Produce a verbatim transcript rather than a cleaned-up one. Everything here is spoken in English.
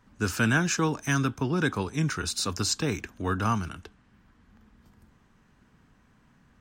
The financial and the political interests of the state were dominant.